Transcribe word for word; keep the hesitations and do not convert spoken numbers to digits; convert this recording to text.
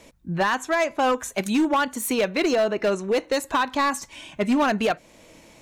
That's right, folks. If you want to see a video that goes with this podcast, if you want to be a